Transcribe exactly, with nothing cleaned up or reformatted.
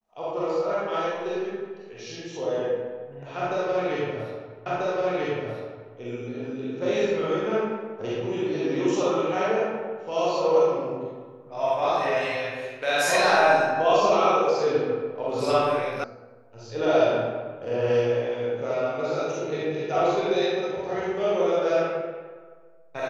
افضل اسالك معايا ليميت عشرين سؤال لحد اما انا اجيبها، لحد اما انا اجيبها. ال- ال- الفايز ما بيننا هيكون اللي قدر يوصل للحاجه في اقصر وقت ممكن. اه فاز يعني بأسئلة أقص... أقل. في اسرع عدد اسئله. اه بالظبط بالظبط كده. كده. اسئله اقل. آه فمثلا شو انت انت عاوز تبدا، انت تحط حاجه في دماغك ولا ابدا انا؟